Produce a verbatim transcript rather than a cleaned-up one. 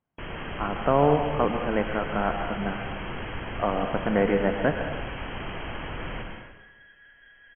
Atau kalau misalnya kakak pernah uh, pesan dari Redfast,